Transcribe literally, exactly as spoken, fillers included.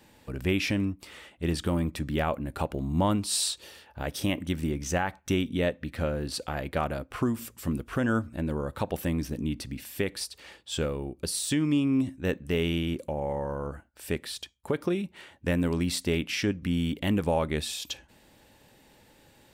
Motivation. It is going to be out in a couple months. I can't give the exact date yet because I got a proof from the printer and there were a couple things that need to be fixed. So assuming that they are fixed quickly, then the release date should be end of August,